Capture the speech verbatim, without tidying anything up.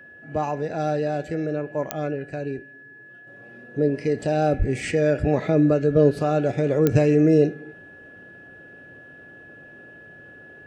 بعض آيات من القرآن الكريم من كتاب الشيخ محمد بن صالح العثيمين